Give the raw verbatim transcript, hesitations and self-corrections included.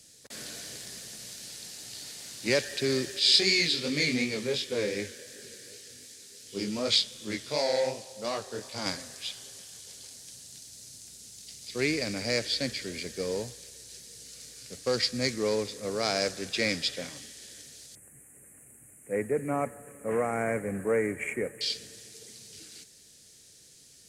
Yet to seize the meaning of this day, we must recall darker times. Three and a half centuries ago, the first Negroes arrived at Jamestown. They did not arrive in brave ships.